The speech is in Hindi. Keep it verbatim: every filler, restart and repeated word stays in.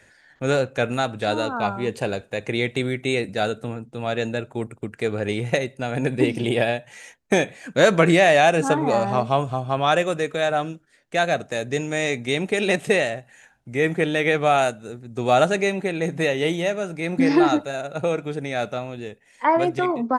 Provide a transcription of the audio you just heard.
मतलब करना ज्यादा काफी हाँ। अच्छा लगता है, क्रिएटिविटी ज्यादा तुम तुम्हारे अंदर कूट कूट के भरी है, इतना मैंने देख लिया है। वह बढ़िया है यार हाँ सब। यार। हम हम हमारे को देखो यार, हम क्या करते हैं, दिन में गेम खेल लेते हैं, गेम खेलने के बाद दोबारा से गेम खेल लेते हैं, यही है बस, गेम खेलना आता है और कुछ नहीं आता मुझे। बस अरे तो जी।